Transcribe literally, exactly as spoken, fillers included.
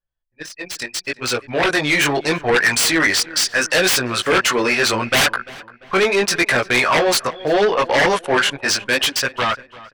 In this instance, it was of more than usual import and seriousness, as Edison was virtually his own backer, putting into the company almost the whole of all the fortune his inventions had brought him.